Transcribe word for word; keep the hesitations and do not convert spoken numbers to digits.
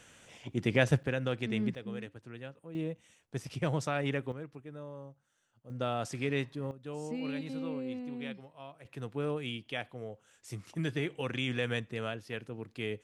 Y te quedas esperando a que te invite a comer. Después tú lo llamas, oye, pensé que íbamos a ir a comer, ¿por qué no? Onda, si quieres, yo, yo sí. organizo todo. Y el tipo queda como, oh, es que no puedo. Y quedas como sintiéndote horriblemente mal, ¿cierto? Porque